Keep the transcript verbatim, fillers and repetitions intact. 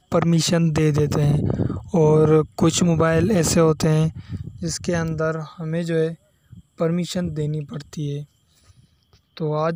Permission दे देते हैं। और कुछ मोबाइल ऐसे होते हैं जिसके अंदर हमें जो है परमिशन देनी पड़ती है। तो आज